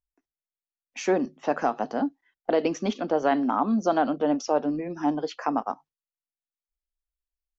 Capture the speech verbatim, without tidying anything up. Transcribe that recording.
Schön verkörperte, allerdings nicht unter seinem Namen, sondern unter dem Pseudonym Heinrich Kammerer.